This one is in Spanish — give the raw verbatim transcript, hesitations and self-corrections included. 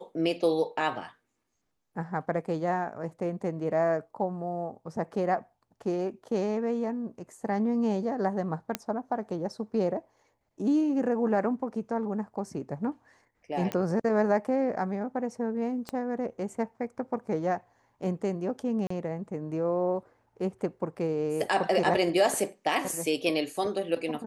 método A B A. Ajá, para que ella este, entendiera cómo, o sea, qué era, qué, qué veían extraño en ella las demás personas para que ella supiera y regular un poquito algunas cositas, ¿no? Claro, Entonces, de verdad que a mí me pareció bien chévere ese aspecto porque ella entendió quién era, entendió este, porque, A- porque a- era, aprendió a aceptarse, que en el fondo es lo que nos